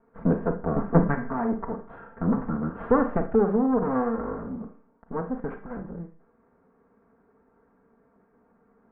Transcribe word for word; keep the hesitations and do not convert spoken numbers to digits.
Ne faites pas ça. Ne faites pas, écoute. Comment ça marche? Ça, c'est toujours... Euh, comment est-ce que je pourrais dire?